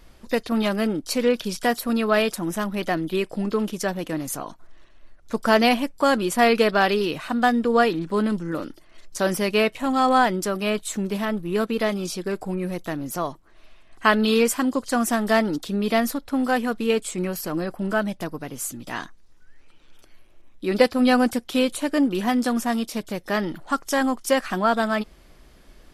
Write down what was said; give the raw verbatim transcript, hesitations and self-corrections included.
대통령은 칠 일 기시다 총리와의 정상회담 뒤 공동기자회견에서 북한의 핵과 미사일 개발이 한반도와 일본은 물론 전 세계 평화와 안정에 중대한 위협이란 인식을 공유했다면서 한미일 삼국 정상 간 긴밀한 소통과 협의의 중요성을 공감했다고 말했습니다. 윤 대통령은 특히 최근 미한 정상이 채택한 확장 억제 강화 방안이